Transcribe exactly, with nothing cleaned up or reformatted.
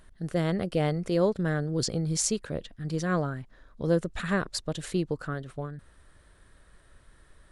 And then, again, the old man was in his secret and his ally, although the perhaps but a feeble kind of one.